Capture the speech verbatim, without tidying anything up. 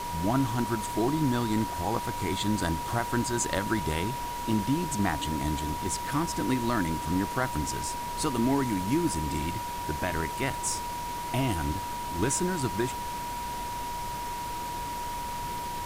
one hundred forty million qualifications and preferences every day? Indeed's matching engine is constantly learning from your preferences, so the more you use Indeed, the better it gets. And listeners of this